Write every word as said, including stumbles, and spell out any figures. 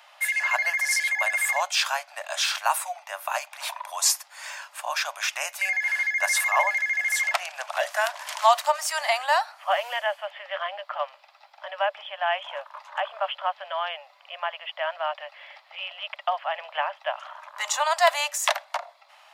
Viel handelt es sich um eine fortschreitende Erschlaffung der weiblichen Brust. Forscher bestätigen, dass Frauen mit zunehmendem Alter... Mordkommission Engler? Frau Engler, da ist was für Sie reingekommen. Eine weibliche Leiche. Eichenbachstraße neun, ehemalige Sternwarte. Sie liegt auf einem Glasdach. Bin schon unterwegs.